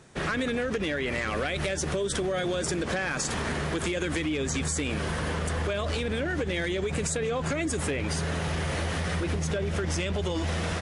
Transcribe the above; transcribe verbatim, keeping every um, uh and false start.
I'm in an urban area now, right? As opposed to where I was in the past with the other videos you've seen. Well, even in an urban area, we can study all kinds of things. We can study, for example, the